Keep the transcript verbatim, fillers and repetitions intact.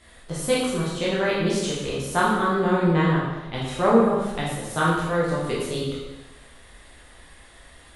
The sex must generate mischief in some unknown manner and throw it off as the sun throws off its heat.